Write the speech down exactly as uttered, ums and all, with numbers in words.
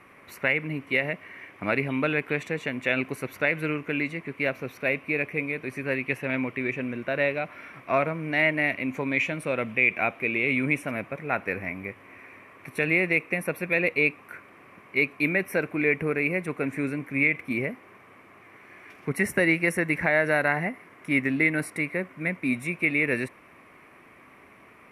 Subscribe नहीं किया है, हमारी हम्बल रिक्वेस्ट है चैनल को सब्सक्राइब ज़रूर कर लीजिए, क्योंकि आप सब्सक्राइब किए रखेंगे तो इसी तरीके से हमें मोटिवेशन मिलता रहेगा और हम नए नए इन्फॉर्मेशंस और अपडेट आपके लिए यूं ही समय पर लाते रहेंगे। तो चलिए देखते हैं। सबसे पहले एक एक इमेज सर्कुलेट हो रही है जो कन्फ्यूज़न क्रिएट की है। कुछ इस तरीके से दिखाया जा रहा है कि दिल्ली यूनिवर्सिटी के में पीजी के लिए रजिस्टर